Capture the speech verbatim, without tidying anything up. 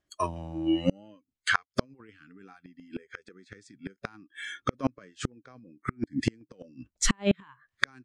อ๋อครับต้องบริหารเวลาดีๆเลยใครจะไปใช้สิทธิ์เลือกตั้งก็ต้องไปช่วงเก้าโมงครึ่งถึงเที่ยงตรงใช่ค่ะการ